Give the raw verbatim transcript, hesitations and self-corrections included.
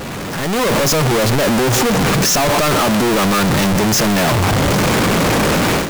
I knew a person who has met both Sultan Abdul Rahman and Vincent Leow.